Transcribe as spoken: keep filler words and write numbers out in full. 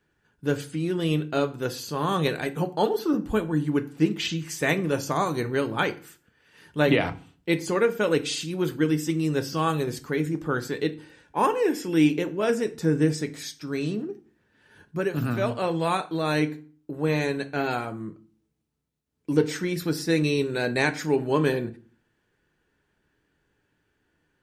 the feeling of the song, and I almost to the point where you would think she sang the song in real life. Like, yeah. It sort of felt like she was really singing the song and this crazy person. It honestly, it wasn't to this extreme, but it mm-hmm. felt a lot like when um, Latrice was singing uh, Natural Woman.